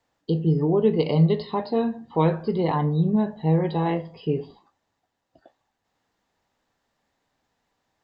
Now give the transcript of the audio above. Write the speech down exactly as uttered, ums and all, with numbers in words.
Episode geendet hatte, folgte der Anime "Paradise Kiss".